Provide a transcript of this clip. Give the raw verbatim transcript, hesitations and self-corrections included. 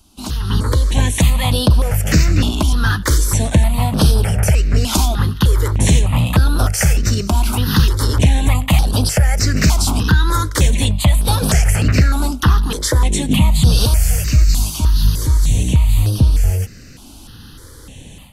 Plus you that equals candy. Be my beast, so I'm your beauty. Take me home and give it to me. I'm not shaky, but real freaky. Come and get me, try to catch me. I'm not guilty, just damn sexy. Come and get me, try to catch me.